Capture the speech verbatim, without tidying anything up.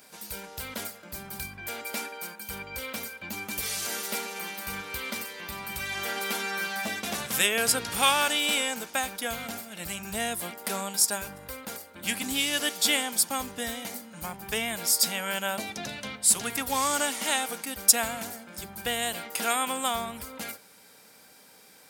There's a party in the backyard, it ain't never gonna stop. You can hear the jams pumping, my band is tearing up. So if you wanna have a good time, you better come along.